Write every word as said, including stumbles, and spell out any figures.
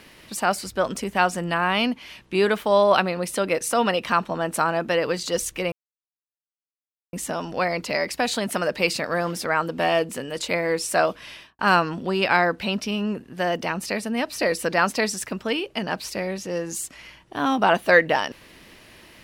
This house was built in two thousand nine. Beautiful. I mean, we still get so many compliments on it, but it was just getting some wear and tear, especially in some of the patient rooms around the beds and the chairs. So um, we are painting the downstairs and the upstairs. So downstairs is complete and upstairs is oh, about a third done.